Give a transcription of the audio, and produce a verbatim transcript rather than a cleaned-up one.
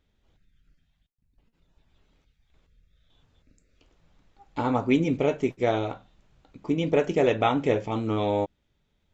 Ah, ma quindi in pratica, quindi in pratica le banche fanno